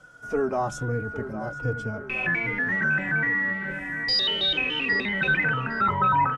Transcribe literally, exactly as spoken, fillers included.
Third oscillator picking that pitch up.